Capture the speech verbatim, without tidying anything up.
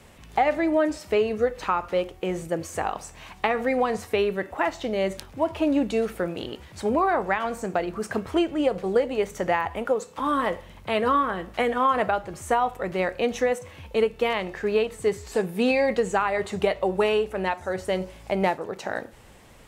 Everyone's favorite topic is themselves. Everyone's favorite question is, what can you do for me? So when we're around somebody who's completely oblivious to that and goes on and on and on about themselves or their interest, it again creates this severe desire to get away from that person and never return.